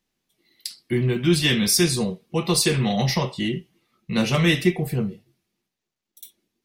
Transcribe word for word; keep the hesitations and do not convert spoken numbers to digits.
Une deuxième saison potentiellement en chantier n'a jamais été confirmée.